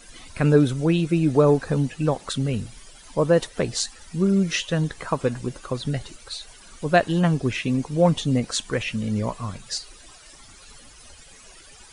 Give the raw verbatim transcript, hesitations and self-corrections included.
Can those wavy, well-combed locks mean? Or that face, rouged and covered with cosmetics? Or that languishing, wanton expression in your eyes?